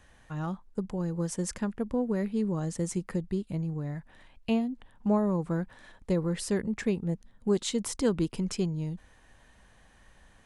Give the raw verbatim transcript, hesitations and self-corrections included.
While the boy was as comfortable where he was as he could be anywhere, and, moreover, there were certain treatments which should still be continued.